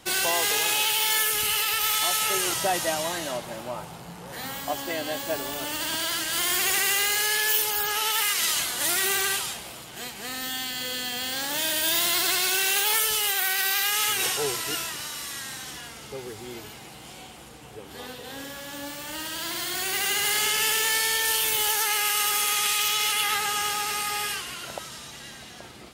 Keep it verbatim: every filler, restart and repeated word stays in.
Falls around. I'll stay inside that line all the time. Watch. I'll stay on that side of the line. Oh, it's overheating.